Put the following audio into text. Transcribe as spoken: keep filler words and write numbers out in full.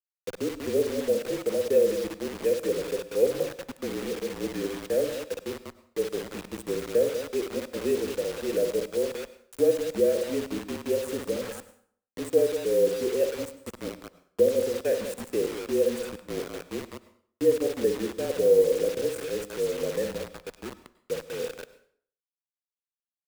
Tutti i vostri conflitti in materia di difficoltà della piattaforma, quindi un po' di recherche, dopo un plus de recherche et vous pouvez recharger la plateforme soit via U S B T P R C vingt ou soit P R Institut. Dans notre cas ici c'est P R Institut. Si elles sont les deux cas, l'adresse reste la même. Donc,